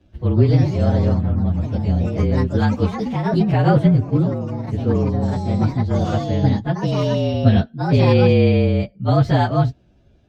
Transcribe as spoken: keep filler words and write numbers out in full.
Por Williams y ahora lleva unas modificaciones blancos y cagados en el culo. Eso, eso va a ser. Bueno, eh, vamos a... Vamos